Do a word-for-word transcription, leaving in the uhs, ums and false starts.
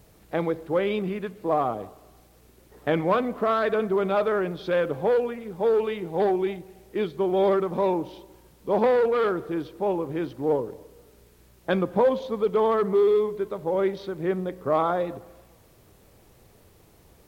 and with twain he did fly. And one cried unto another and said, Holy, holy, holy is the Lord of hosts. The whole earth is full of his glory. And the posts of the door moved at the voice of him that cried.